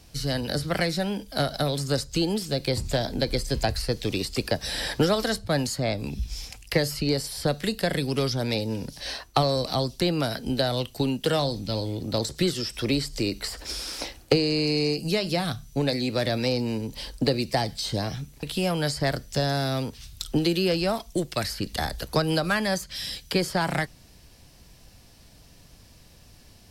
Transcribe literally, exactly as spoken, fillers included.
Es barregen eh, els destins d'aquesta d'aquesta taxa turística. Nosaltres pensem que si s'aplica rigorosament el, el tema del control del, dels pisos turístics, eh, ja hi ha un alliberament d'habitatge. Aquí hi ha una certa, diria jo, opacitat. Quan demanes què s'ha